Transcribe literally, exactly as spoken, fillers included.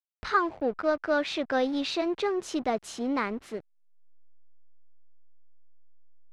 胖虎哥哥是个一身正气的奇男子。